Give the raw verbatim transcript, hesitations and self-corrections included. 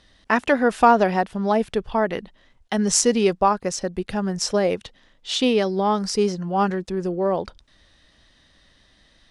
After her father had from life departed, and the city of Bacchus had become enslaved, she a long season wandered through the world.